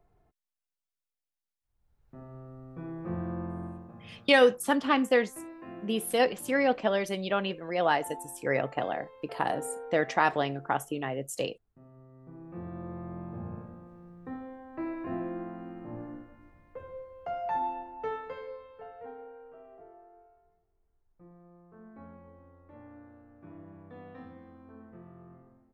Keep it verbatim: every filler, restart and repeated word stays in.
You know, sometimes there's these serial killers and you don't even realize it's a serial killer because they're traveling across the United States.